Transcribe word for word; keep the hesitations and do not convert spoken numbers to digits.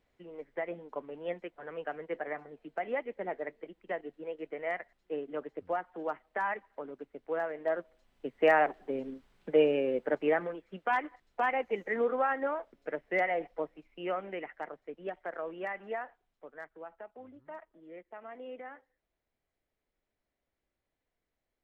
innecesaria es inconveniente económicamente para la municipalidad, que esa es la característica que tiene que tener eh, lo que se pueda subastar o lo que se pueda vender que sea de, de propiedad municipal, para que el tren urbano proceda a la disposición de las carrocerías ferroviarias por una subasta pública y de esa manera